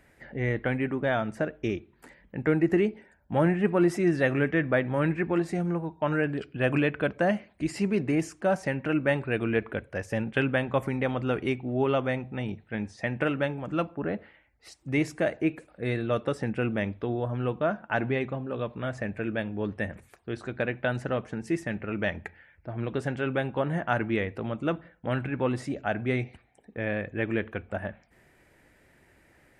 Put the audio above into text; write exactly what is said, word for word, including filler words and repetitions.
Twenty two का answer A. Twenty three monetary policy is regulated by, monetary policy हम लोग को कौन रेगुलेट करता है? किसी भी देश का सेंट्रल बैंक रेगुलेट करता है। सेंट्रल बैंक ऑफ इंडिया मतलब एक वो वाला बैंक नहीं फ्रेंड्स, सेंट्रल बैंक मतलब पूरे देश का एक लौता सेंट्रल बैंक, तो वो हम लोग का आरबीआई को हम लोग अपना सेंट्रल बैंक बोलते हैं। तो इसका correct answer option C central bank. तो हम लोग का सेंट्रल बैंक कौन है? आरबीआई। तो मतलब मॉनेटरी पॉलिसी आरबीआई रेगुलेट करता है।